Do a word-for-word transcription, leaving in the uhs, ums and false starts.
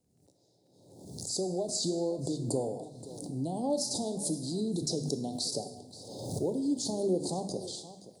So what's your big goal? Now it's time for you to take the next step. What are you trying to accomplish?